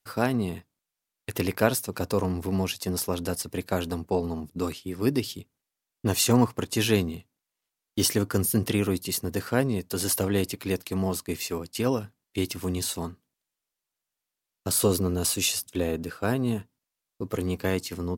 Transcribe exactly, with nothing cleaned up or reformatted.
Дыхание — это лекарство, которым вы можете наслаждаться при каждом полном вдохе и выдохе на всем их протяжении. Если вы концентрируетесь на дыхании, то заставляете клетки мозга и всего тела петь в унисон. Осознанно осуществляя дыхание, вы проникаете внутрь